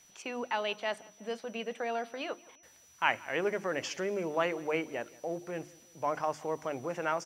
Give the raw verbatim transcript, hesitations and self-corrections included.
to L H S, this would be the trailer for you. Hi, are you looking for an extremely lightweight yet open bunkhouse floor plan with an outside